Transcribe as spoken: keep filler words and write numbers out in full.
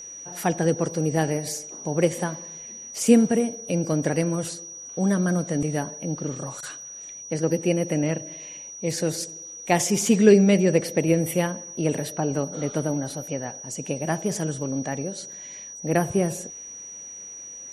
falta de oportunidades, pobreza, siempre encontraremos una mano tendida en Cruz Roja. Es lo que tiene tener esos casi siglo y medio de experiencia y el respaldo de toda una sociedad. Así que gracias a los voluntarios, gracias